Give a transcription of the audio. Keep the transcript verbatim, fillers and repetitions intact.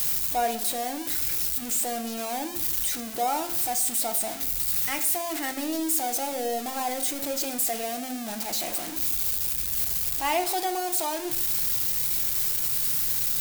باریتون، یوفونیوم، توبا و سوسافون. عکس همه این سازا رو ما قرار توی پیج اینستاگراممون منتشر کنیم. برای خودمون سوال